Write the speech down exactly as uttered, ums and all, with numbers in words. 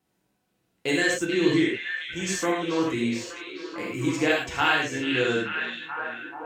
And that's the deal here. He's from the Northeast. He's got ties into